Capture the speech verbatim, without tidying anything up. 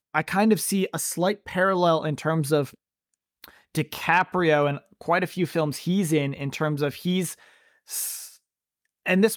I kind of see a slight parallel in terms of DiCaprio and quite a few films he's in, in terms of he's, and this